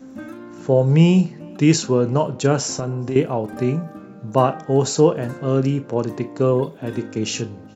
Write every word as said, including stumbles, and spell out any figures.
For me, these were not just Sunday outing, but also an early political education.